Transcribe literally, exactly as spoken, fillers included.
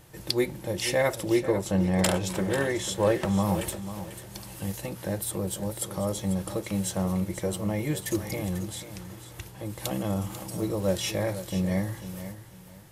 the shaft wiggles in there just a very slight amount. I think that's what's, what's causing the clicking sound, because when I use two hands, I kind of wiggle that shaft in there.